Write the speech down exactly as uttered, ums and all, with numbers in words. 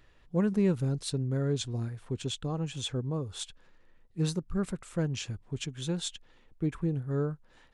One of the events in Mary's life which astonishes her most is the perfect friendship which exists between her